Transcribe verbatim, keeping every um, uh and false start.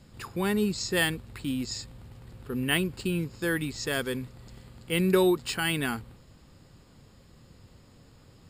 twenty cent piece from nineteen thirty-seven, Indochina.